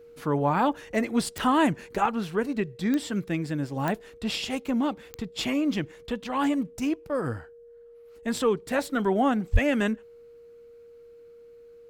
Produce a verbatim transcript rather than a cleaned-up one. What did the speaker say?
for a while, and it was time. God was ready to do some things in his life to shake him up, to change him, to draw him deeper. And so test number one, famine,